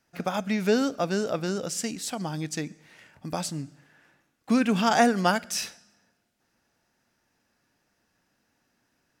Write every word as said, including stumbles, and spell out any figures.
kan bare blive ved og ved og ved og se så mange ting. Og bare sådan, Gud, du har al magt.